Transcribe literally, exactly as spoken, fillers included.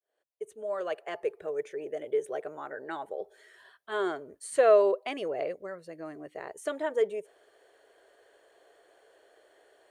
It's more like epic poetry than it is like a modern novel. Um, so anyway, where was I going with that? Sometimes I do